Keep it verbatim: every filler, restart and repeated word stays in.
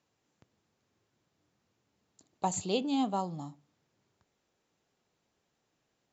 последняя волна